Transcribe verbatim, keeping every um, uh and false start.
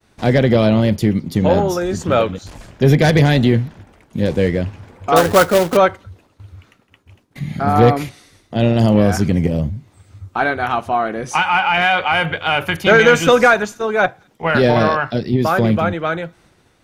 I gotta go. I only have two two meds. Holy smokes! There's a guy behind you. Yeah, there you go. Come quick, come quick. Um, Vic, I don't know how well yeah. this is gonna go. I don't know how far it is. I I, I have I have uh, fifteen. There, there's still a guy. There's still a guy. Where? Yeah, where, where, where? Uh, he was behind you, behind you, behind you.